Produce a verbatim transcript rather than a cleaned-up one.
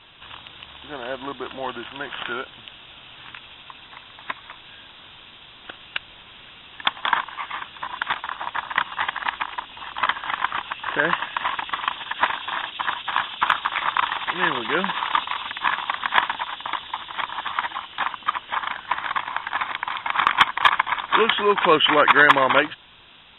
We're going to add a little bit more of this mix to it. Okay. There we go. Looks a little closer like Grandma makes.